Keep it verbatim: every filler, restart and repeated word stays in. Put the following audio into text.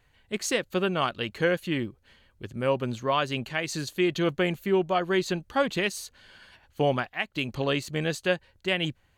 except for the nightly curfew. With Melbourne's rising cases feared to have been fuelled by recent protests, former acting Police Minister Danny